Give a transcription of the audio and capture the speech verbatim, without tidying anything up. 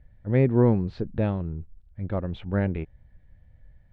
I made Rome sit down and got him some brandy.